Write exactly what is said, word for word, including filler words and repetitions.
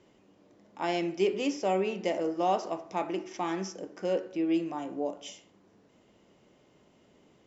I am deeply sorry that a loss of public funds occurred during my watch